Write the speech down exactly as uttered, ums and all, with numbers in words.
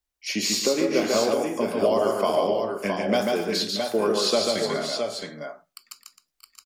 She studied the health of waterfowl and methods for assessing them.